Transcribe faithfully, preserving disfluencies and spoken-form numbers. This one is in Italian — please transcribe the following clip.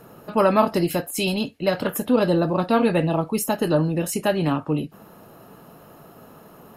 Dopo la morte di Fazzini, le attrezzature del laboratorio vennero acquistate dall'Università di Napoli.